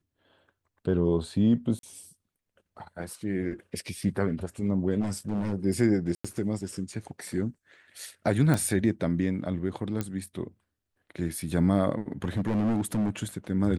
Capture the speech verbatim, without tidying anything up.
Pero sí, pues, ah, es que, es que sí, te aventaste unas buenas, unas de ese, de esos temas de ciencia ficción. Hay una serie también, a lo mejor la has visto, que se llama, por ejemplo, a mí me gusta mucho este tema de